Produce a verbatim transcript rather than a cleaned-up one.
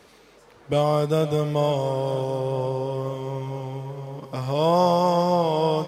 بعدد ما أحاط